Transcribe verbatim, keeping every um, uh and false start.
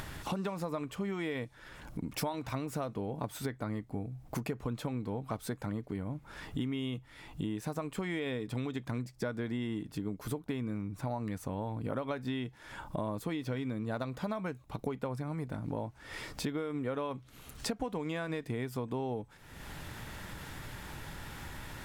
헌정사상 초유의 중앙 당사도 압수수색 당했고 국회 본청도 압수수색 당했고요. 이미 이 사상 초유의 정무직 당직자들이 지금 구속돼 있는 상황에서 여러 가지 어 소위 저희는 야당 탄압을 받고 있다고 생각합니다. 뭐 지금 여러 체포 동의안에 대해서도